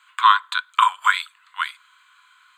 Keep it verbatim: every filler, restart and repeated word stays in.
Punt. Oh, wait, wait.